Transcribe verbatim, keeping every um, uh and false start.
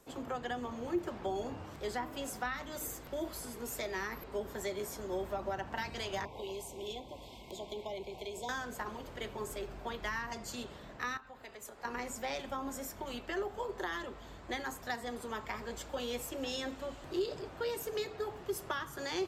Um programa muito bom. Eu já fiz vários cursos no Senac, vou fazer esse novo agora para agregar conhecimento. Eu já tenho quarenta e três anos, há muito preconceito com idade. Ah, porque a pessoa está mais velha, vamos excluir. Pelo contrário, né, nós trazemos uma carga de conhecimento e conhecimento do espaço, né?